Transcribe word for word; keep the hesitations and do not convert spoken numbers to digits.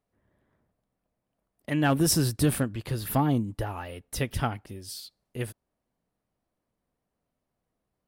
And now this is different because Vine died. TikTok is, if